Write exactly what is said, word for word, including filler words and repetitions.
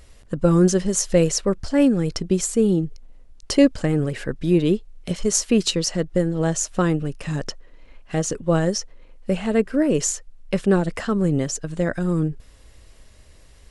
The bones of his face were plainly to be seen, too plainly for beauty, if his features had been less finely cut. As it was, they had a grace, if not a comeliness, of their own.